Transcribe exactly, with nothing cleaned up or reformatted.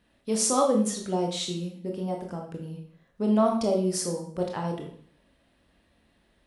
Your servants, replied she, looking at the company, will not tell you so, but I do.